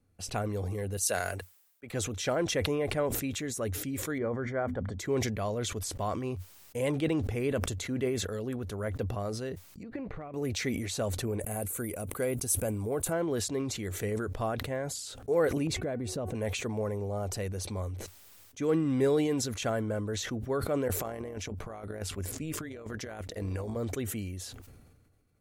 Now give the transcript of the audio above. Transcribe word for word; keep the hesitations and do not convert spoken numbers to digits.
Last time you'll hear this ad. Because with Chime checking account features like fee-free overdraft up to two hundred dollars with SpotMe and getting paid up to two days early with direct deposit, you can probably treat yourself to an ad-free upgrade to spend more time listening to your favorite podcasts, or at least grab yourself an extra morning latte this month. Join millions of Chime members who work on their financial progress with fee-free overdraft and no monthly fees.